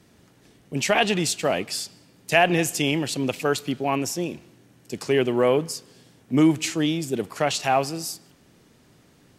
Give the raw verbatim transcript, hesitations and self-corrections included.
When tragedy strikes, Tad and his team are some of the first people on the scene to clear the roads, move trees that have crushed houses,